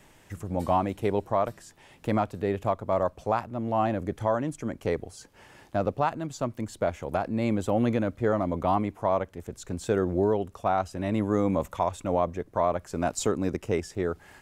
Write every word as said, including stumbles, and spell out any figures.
From Mogami Cable Products, came out today to talk about our Platinum line of guitar and instrument cables. Now the Platinum is something special. That name is only going to appear on a Mogami product if it's considered world-class in any room of cost no object products, and that's certainly the case here.